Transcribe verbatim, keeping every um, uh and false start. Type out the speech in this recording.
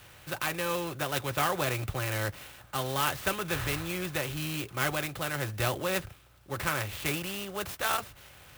I know that, like, with our wedding planner, a lot, some of the venues that he, my wedding planner has dealt with were kind of shady with stuff.